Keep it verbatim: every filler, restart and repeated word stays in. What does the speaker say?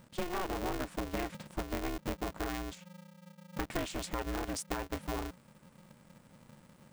She had a wonderful gift for giving people courage. Patricius had noticed that before.